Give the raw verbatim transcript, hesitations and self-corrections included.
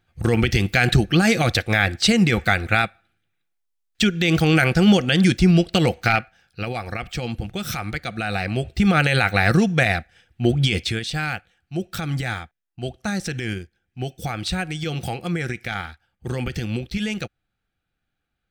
รวมไปถึงการถูกไล่ออกจากงานเช่นเดียวกันครับจุดเด่นของหนังทั้งหมดนั้นอยู่ที่มุกตลกครับระหว่างรับชมผมก็ขำไปกับหลายๆมุกที่มาในหลากหลายรูปแบบมุกเหยียดเชื้อชาติมุกคำหยาบมุกใต้สะดือมุกความชาตินิยมของอเมริการวมไปถึงมุกที่เล่นกับ